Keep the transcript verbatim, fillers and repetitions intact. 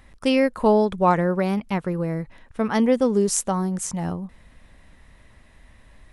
Clear, cold water ran everywhere from under the loose thawing snow.